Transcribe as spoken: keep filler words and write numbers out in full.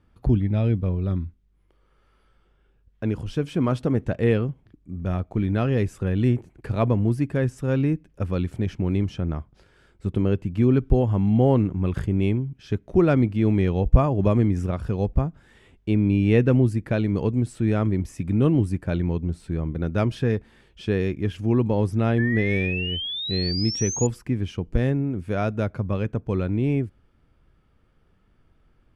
קולינרי בעולם. אני חושב שמה שאתה מתאר בקולינריה הישראלית קרה במוזיקה הישראלית, אבל לפני שמונים שנה. זאת אומרת, הגיעו לפה המון מלחינים שכולם הגיעו מאירופה, רובם ממזרח אירופה, עם ידע מוזיקלי מאוד מסוים ועם סגנון מוזיקלי מאוד מסוים. בן אדם ש, שישבו לו באוזניים אה, אה, מצ'ייקובסקי ושופן ועד הקברט הפולני.